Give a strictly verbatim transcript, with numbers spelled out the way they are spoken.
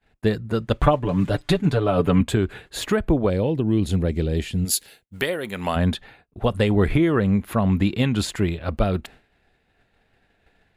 the, the, the problem that didn't allow them to strip away all the rules and regulations, bearing in mind what they were hearing from the industry about